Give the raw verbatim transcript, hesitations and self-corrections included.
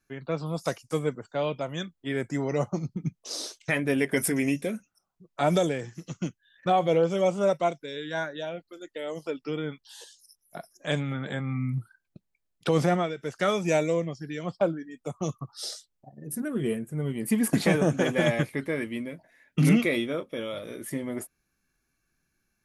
Mientras unos taquitos de pescado también y de tiburón. Ándale con su vinito. Ándale. No, pero eso va a ser aparte, ¿eh? Ya, ya después de que hagamos el tour en, en, en, ¿cómo se llama? De pescados, ya luego nos iríamos al vinito. Suena muy bien, suena muy bien. Sí me he escuchado de la ruta de vino. Nunca he ido, pero sí me gusta.